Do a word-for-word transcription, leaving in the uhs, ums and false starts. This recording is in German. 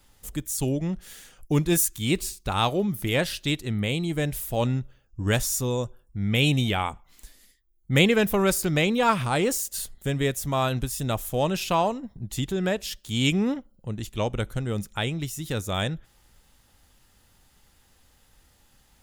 aufgezogen. Und es geht darum, wer steht im Main Event von WrestleMania. Main Event von WrestleMania heißt, wenn wir jetzt mal ein bisschen nach vorne schauen, ein Titelmatch gegen, und ich glaube, da können wir uns eigentlich sicher sein,